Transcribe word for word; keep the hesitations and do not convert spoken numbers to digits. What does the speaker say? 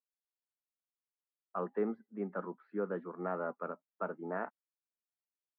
El temps d'interrupció de jornada per per dinar